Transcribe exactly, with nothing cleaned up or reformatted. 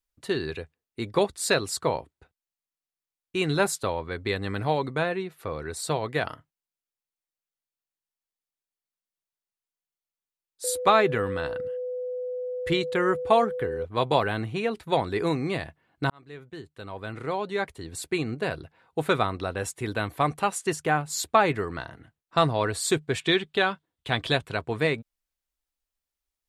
Tyr i gott sällskap. Inläst av Benjamin Hagberg för Saga. Spider-Man. Peter Parker var bara en helt vanlig unge när han blev biten av en radioaktiv spindel och förvandlades till den fantastiska Spider-Man. Han har superstyrka, kan klättra på vägg